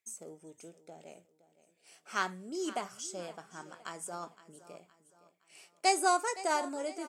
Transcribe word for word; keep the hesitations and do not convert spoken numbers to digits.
سه وجود داره، هم میبخشه و هم عذاب میده. قضاوت در مورد